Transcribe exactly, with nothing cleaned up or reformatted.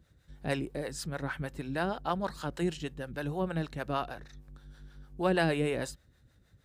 اليأس من رحمة الله أمر خطير جدا، بل هو من الكبائر. ولا ييأس